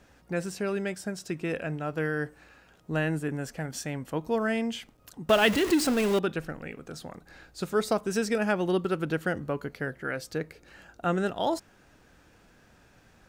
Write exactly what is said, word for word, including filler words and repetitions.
necessarily make sense to get another lens in this kind of same focal range. But I did do something a little bit differently with this one. So first off, this is going to have a little bit of a different bokeh characteristic. Um, and then also,